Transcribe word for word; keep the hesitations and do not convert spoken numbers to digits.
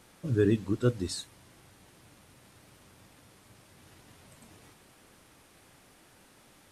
I'm very good at this.